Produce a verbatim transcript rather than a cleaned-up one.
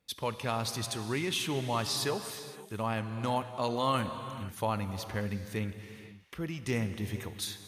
This podcast is to reassure myself that I am not alone in finding this parenting thing pretty damn difficult.